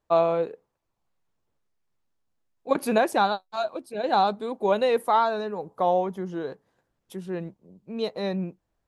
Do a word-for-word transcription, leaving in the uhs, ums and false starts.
呃，我只能想到，我只能想到，比如国内发的那种糕，就是就是面嗯